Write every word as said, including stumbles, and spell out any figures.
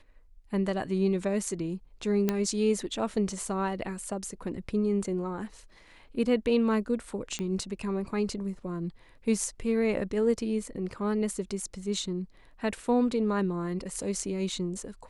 and that at the university, during those years which often decide our subsequent opinions in life, it had been my good fortune to become acquainted with one whose superior abilities and kindness of disposition had formed in my mind associations of